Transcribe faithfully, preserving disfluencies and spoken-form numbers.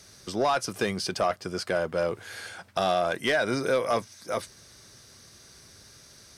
There's lots of things to talk to this guy about. Uh, yeah, this is a, a, a